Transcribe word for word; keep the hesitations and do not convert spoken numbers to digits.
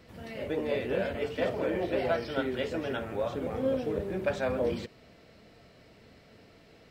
Esther comunque faccio una presa me una cuore, passava di